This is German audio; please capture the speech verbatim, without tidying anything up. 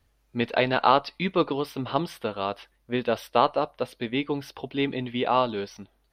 Mit einer Art übergroßem Hamsterrad will das Start-up das Bewegungsproblem in V R lösen.